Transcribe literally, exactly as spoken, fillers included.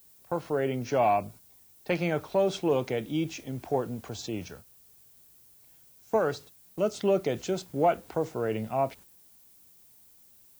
perforating job, taking a close look at each important procedure. First, let's look at just what perforating option.